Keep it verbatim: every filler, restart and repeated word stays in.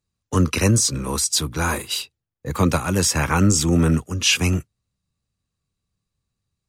und grenzenlos zugleich. Er konnte alles heranzoomen und schwenken.